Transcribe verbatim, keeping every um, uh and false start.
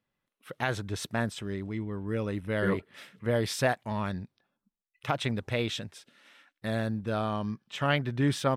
as a dispensary, we were really very, yep. very set on touching the patients and um, trying to do something